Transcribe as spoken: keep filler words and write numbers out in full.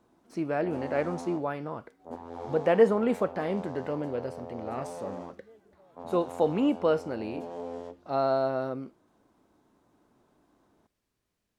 see value in it, I don't see why not. But that is only for time to determine whether something lasts or not. So for me personally, um,